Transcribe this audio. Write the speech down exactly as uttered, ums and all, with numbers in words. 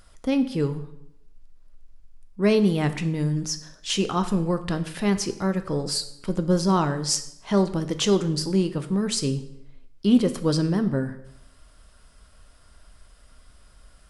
Thank you. Rainy afternoons, she often worked on fancy articles for the bazaars held by the Children's League of Mercy. Edith was a member.